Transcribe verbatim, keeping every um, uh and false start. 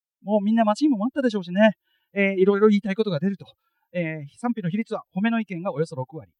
もうみんな待ちにも待ったでしょうしね、えー、いろいろ言いたいことが出ると。えー、賛否の比率は褒めの意見がおよそろくわり、